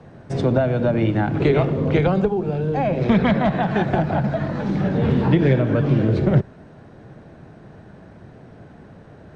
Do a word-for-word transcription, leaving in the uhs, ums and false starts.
Davide Davina. Che, che, che canta pure? Eh. Dille che l'ha battuto.